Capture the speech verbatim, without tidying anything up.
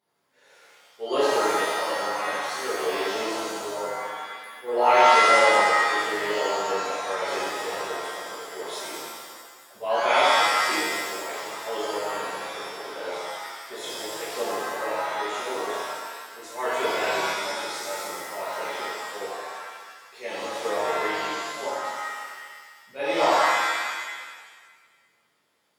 Well, let's look at the reasons for relying on the renewal of our identity for season. While past seasons, I was relying on the this will take some of the shoulders. It's hard to imagine just as in the process of the whole camera for all the reasons. Many are.